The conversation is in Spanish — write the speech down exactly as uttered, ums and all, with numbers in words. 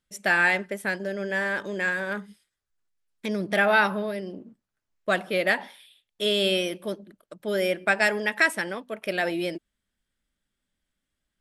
está empezando en una, una, en un trabajo, en cualquiera, eh, con- poder pagar una casa, ¿no? Porque la vivienda